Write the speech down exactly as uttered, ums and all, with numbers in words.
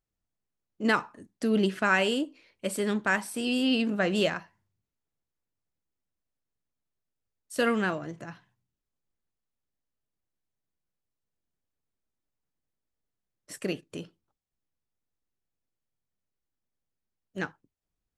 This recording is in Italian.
No, tu li fai e se non passi vai via. Solo una volta. Scritti. No.